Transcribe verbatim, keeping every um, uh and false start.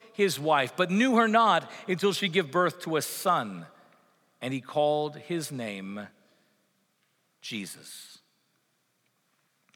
his wife, but knew her not until she gave birth to a son, and he called his name Jesus.